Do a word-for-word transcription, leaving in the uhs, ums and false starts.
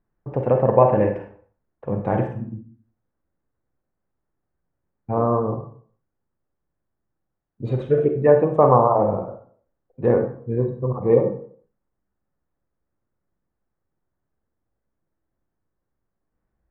ستة تلاتة أربعة تلاتة. طب انت عرفت منين؟ اه، بس انت شايف دي هتنفع مع دي دي هتنفع مع الريال؟